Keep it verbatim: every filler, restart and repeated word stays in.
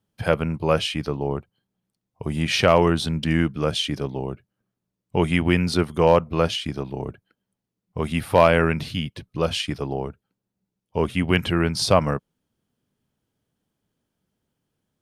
heaven, bless ye the Lord. O ye showers and dew, bless ye the Lord. O ye winds of God, bless ye the Lord. O ye fire and heat, bless ye the Lord. O ye winter and summer,